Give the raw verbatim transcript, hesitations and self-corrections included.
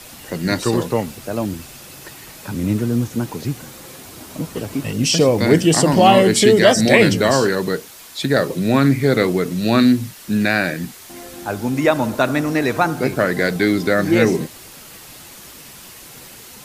Ernesto. Mucho gusto. ¿Qué tal, hombre? Caminando les muestra una cosita. Vamos por aquí. And you show up with your supplier too. That's dangerous. Dario, but she got one hitter with one nine. Algún día montarme en un elefante. They probably got dudes down here with me.